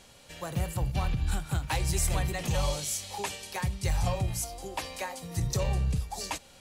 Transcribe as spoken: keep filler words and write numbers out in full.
Whatever one, I just wanna know who got the hoes, who got the dough, who